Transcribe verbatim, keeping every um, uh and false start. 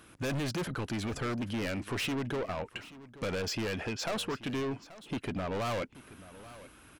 Then his difficulties with her began, for she would go out, but as he had his housework to do, he could not allow it.